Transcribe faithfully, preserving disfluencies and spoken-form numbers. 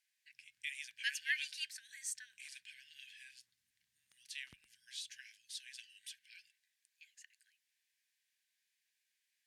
And he's a That's where he keeps all his stuff. He's a pilot of his multiverse travel, so he's a homesick pilot. Yeah, exactly.